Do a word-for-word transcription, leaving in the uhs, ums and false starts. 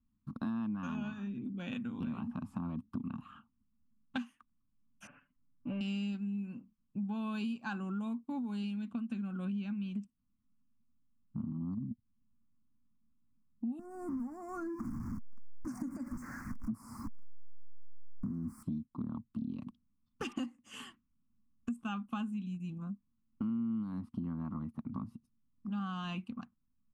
Ah, nada, nada. Ay, bueno, ¿Qué vas bueno. a saber tú nada? Em, voy a lo loco, voy a irme con tecnología mil. Mm. Sí, cuidado, pierdo. Está facilísima. Mm, es que yo agarro esta entonces. Ay, qué mal.